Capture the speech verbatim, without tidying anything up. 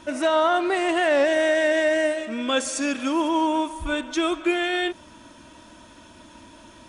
में है मसरूफ जुगन